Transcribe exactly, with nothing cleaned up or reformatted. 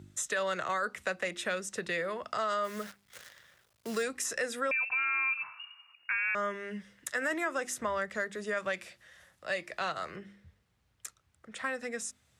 still an arc that they chose to do. Um, Luke's is really... Um, and then you have, like, smaller characters. You have, like, like, um... I'm trying to think of